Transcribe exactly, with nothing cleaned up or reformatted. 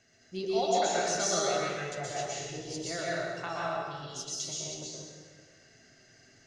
The ultra-accelerated injection gives Derek power he needs to change